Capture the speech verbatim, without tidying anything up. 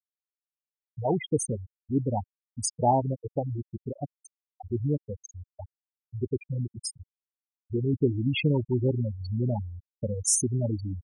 Naučte se vybrat ty správné okamžiky pro akci a vyhněte se zbytečnému úsilí. Věnujte zvýšenou pozornost změnám, které signalizují